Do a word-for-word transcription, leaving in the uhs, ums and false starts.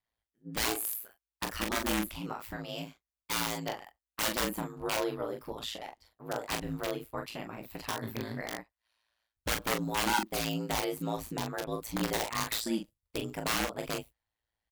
this, a couple of things came up for me, and I did some really, really cool shit. Really, I've been really fortunate in my photography mm-hmm. career. But the one thing that is most memorable to me that I actually think about, like I